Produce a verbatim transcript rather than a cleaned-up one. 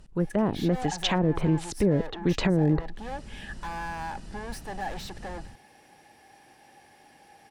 With that, Missus Chatterton's spirit returned.